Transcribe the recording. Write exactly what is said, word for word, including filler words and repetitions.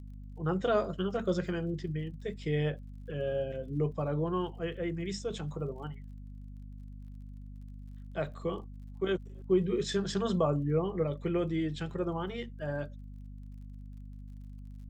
Un'altra un'altra cosa che mi è venuta in mente è che, ehm, lo paragono hai hai mai visto C'è ancora domani? Ecco, que quei due se se non sbaglio, allora quello di C'è ancora domani è